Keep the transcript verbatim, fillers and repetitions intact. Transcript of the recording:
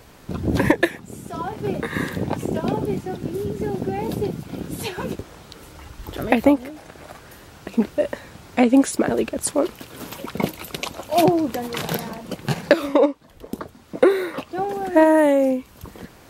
Stop it. Stop it. Stop being so aggressive. Stop. I think I can do it. I think Smiley gets one. Oh, done it bad. Don't worry. Hey.